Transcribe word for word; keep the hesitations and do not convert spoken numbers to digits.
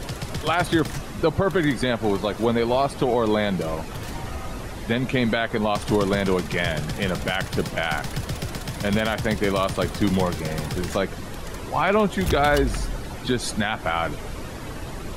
last year, the perfect example was like when they lost to Orlando, then came back and lost to Orlando again in a back-to-back. And then I think they lost like two more games. It's like, why don't you guys just snap out of it?